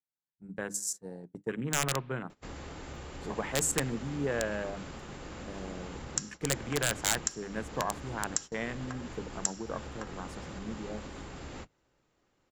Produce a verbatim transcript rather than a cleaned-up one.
بس بترميني على ربنا، صح. وباحس إن دي آآ مشكلة كبيرة ساعات الناس بتقع فيها علشان تبقى موجودة أكتر على السوشيال ميديا.